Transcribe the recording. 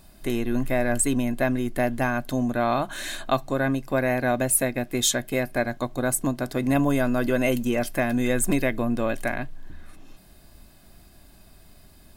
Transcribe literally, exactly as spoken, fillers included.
térünk erre az imént említett dátumra, akkor amikor erre a beszélgetésre kértelek, akkor azt mondtad, hogy nem olyan nagyon egyértelmű, ez mire gondoltál?